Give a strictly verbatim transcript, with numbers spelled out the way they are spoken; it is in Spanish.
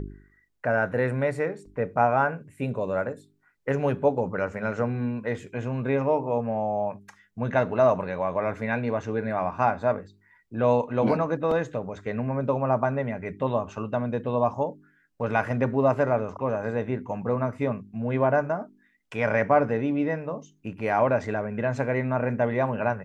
cada tres meses te pagan cinco dólares. Es muy poco, pero al final son, es, es un riesgo como muy calculado, porque Coca-Cola al final ni va a subir ni va a bajar, ¿sabes? Lo, lo bueno que todo esto, pues que en un momento como la pandemia, que todo, absolutamente todo bajó, pues la gente pudo hacer las dos cosas. Es decir, compró una acción muy barata que reparte dividendos y que ahora si la vendieran sacarían una rentabilidad muy grande.